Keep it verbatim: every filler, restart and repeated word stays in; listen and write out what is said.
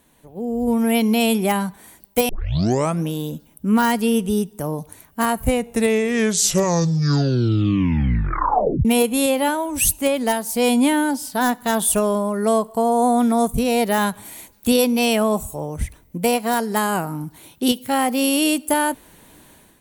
Uno en ella tengo a mi maridito hace tres años. Me diera usted las señas, acaso lo conociera. Tiene ojos de galán y carita